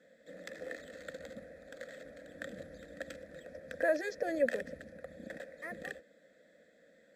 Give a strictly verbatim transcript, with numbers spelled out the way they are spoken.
Скажи что-нибудь.